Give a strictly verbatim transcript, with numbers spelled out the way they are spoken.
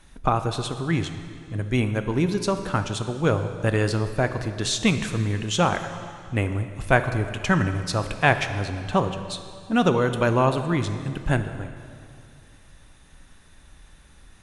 Hypothesis of reason, in a being that believes itself conscious of a will, that is, of a faculty distinct from mere desire, namely, a faculty of determining itself to action as an intelligence, in other words, by laws of reason independently.